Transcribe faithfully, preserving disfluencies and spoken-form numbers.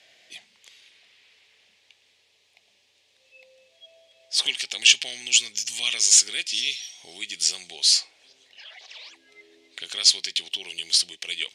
Сколько там? Еще, по-моему, нужно два раза сыграть, и выйдет зомбосс. Как раз вот эти вот уровни мы с тобой пройдем.